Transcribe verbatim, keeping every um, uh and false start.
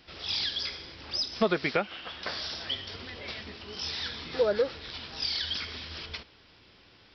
¿No te pica? Bueno.